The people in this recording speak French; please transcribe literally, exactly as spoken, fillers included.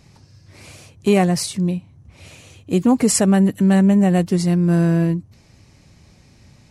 et à l'assumer. Et donc ça m'amène à la deuxième euh,